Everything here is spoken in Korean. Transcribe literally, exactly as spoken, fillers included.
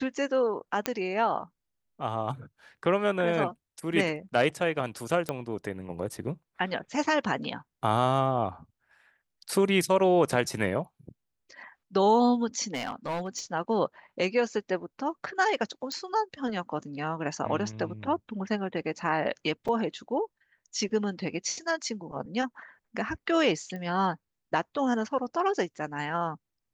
둘째도 아들이에요. 아, 그러면은 그래서 둘이 네, 나이 차이가 한 두 살 정도 되는 건가요, 지금? 아니요, 세 살 반이요. 아, 둘이 서로 잘 지내요? 너무 친해요. 너무 친하고 애기였을 때부터 큰아이가 조금 순한 편이었거든요. 그래서 어렸을 때부터 음, 동생을 되게 잘 예뻐해주고 지금은 되게 친한 친구거든요. 그러니까 학교에 있으면 낮 동안은 서로 떨어져 있잖아요.